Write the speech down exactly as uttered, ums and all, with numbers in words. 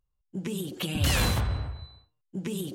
B K B